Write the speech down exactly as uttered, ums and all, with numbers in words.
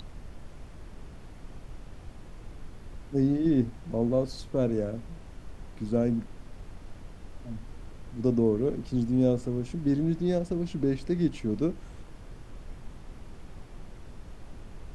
İyi iyi. Vallahi süper ya. Güzel. Bu da doğru. İkinci Dünya Savaşı. Birinci Dünya Savaşı beşte geçiyordu.